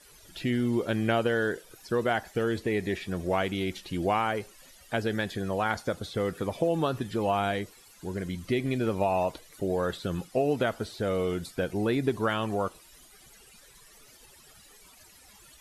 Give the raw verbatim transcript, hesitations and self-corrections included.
to another Throwback Thursday edition of Y D H T Y. As I mentioned in the last episode, for the whole month of July, we're going to be digging into the vault for some old episodes that laid the groundwork